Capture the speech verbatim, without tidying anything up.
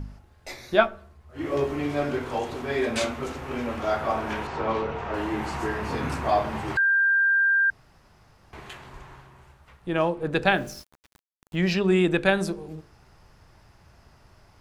Yep. Are you opening them to cultivate and then putting them back on, and if so, are you experiencing problems with? You know, it depends. Usually it depends.